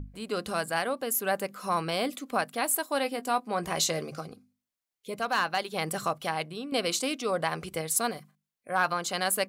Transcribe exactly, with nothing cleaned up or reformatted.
دید و تازه رو به صورت کامل تو پادکست خوره کتاب منتشر میکنیم. کتاب اولی که انتخاب کردیم نوشته جردن پیترسونه، روانشناس